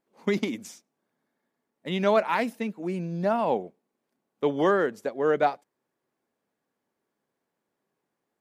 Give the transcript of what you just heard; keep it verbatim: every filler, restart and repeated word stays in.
Weeds. And you know what? I think we know the words that we're about